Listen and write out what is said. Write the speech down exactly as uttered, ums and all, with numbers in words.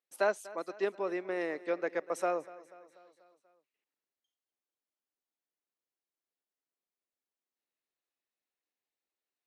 ¿Estás? ¿Cuánto tiempo? Dime qué onda, qué ha pasado.